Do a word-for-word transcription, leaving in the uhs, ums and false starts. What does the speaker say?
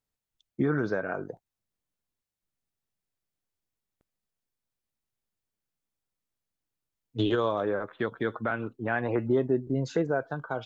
Yürürüz herhalde. Yok yok yok yok ben yani hediye dediğin şey zaten